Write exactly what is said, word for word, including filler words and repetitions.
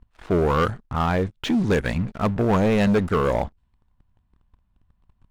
four, I've two living, a boy and a girl.